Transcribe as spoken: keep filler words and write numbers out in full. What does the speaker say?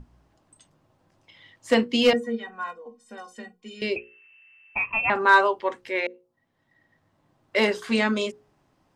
sentí ese llamado, o sea, sentí ese llamado porque eh, fui a mí